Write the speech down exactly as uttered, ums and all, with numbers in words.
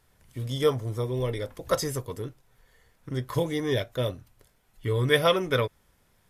유기견 봉사동아리가 똑같이 있었거든. 근데 거기는 약간 연애하는 데라고